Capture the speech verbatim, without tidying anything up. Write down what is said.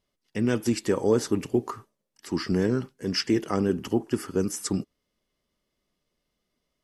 Ändert sich der äußere Druck zu schnell, entsteht eine Druckdifferenz zum